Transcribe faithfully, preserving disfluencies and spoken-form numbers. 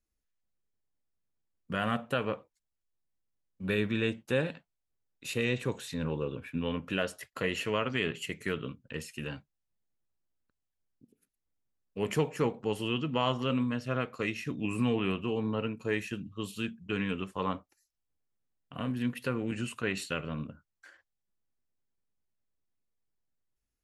Ben hatta ba- Beyblade'de şeye çok sinir oluyordum. Şimdi onun plastik kayışı vardı ya, çekiyordun eskiden. O çok çok bozuluyordu. Bazılarının mesela kayışı uzun oluyordu. Onların kayışı hızlı dönüyordu falan. Ama bizimki tabii ucuz kayışlardan da.